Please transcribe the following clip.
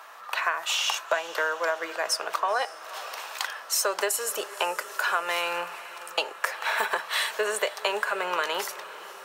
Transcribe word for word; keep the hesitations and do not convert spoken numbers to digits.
cash binder, whatever you guys want to call it. So this is the incoming ink. This is the incoming money.